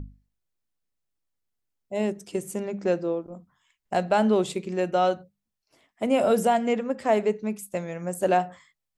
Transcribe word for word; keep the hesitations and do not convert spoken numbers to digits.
Evet, kesinlikle doğru. Yani ben de o şekilde daha hani özenlerimi kaybetmek istemiyorum. Mesela